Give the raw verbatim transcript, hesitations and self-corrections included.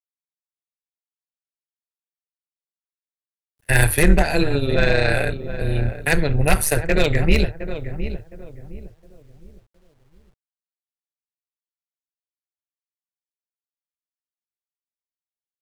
آه، فين بقى ال- ال- فاهم المنافسة كده الجميلة.